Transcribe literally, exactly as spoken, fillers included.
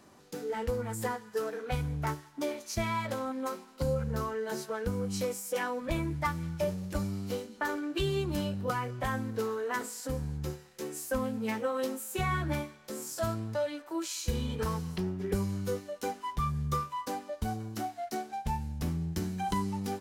La luna s'addormenta nel cielo notturno, la sua luce si aumenta e tutti i bambini guardando lassù sognano insieme sotto il cuscino blu.